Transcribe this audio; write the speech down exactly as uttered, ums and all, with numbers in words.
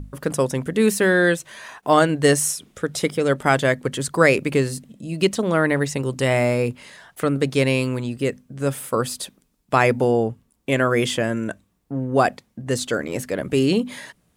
of consulting producers on this particular project, which is great because you get to learn every single day from the beginning when you get the first Bible iteration what this journey is going to be.